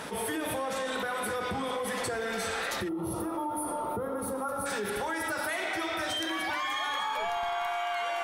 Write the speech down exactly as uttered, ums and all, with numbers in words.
Viel vorstellen bei unserer Pure Musik Challenge. Die Stimmungsböhmische Leipzig. Wo ist der Fanclub der Stimmungsböhmische Leipzig?